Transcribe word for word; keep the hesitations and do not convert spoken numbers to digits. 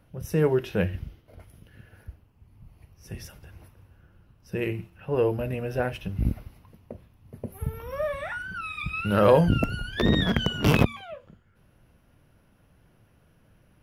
Let's say a word today. Say something. Say, hello, my name is Ashton. No?